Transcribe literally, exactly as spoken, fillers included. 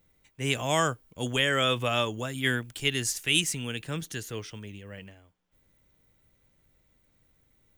they are aware of uh, what your kid is facing when it comes to social media right now.